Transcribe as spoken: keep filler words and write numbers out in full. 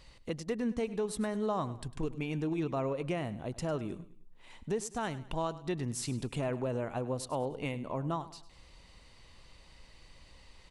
It didn't take those men long to put me in the wheelbarrow again, I tell you. This time Pod didn't seem to care whether I was all in or not.